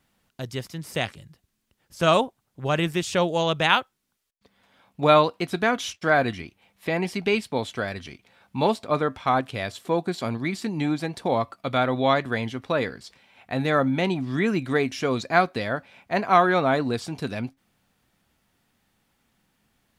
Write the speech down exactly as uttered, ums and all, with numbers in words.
a distant second. So, what is this show all about? Well, it's about strategy, fantasy baseball strategy. Most other podcasts focus on recent news and talk about a wide range of players. And there are many really great shows out there, and Ariel and I listen to them.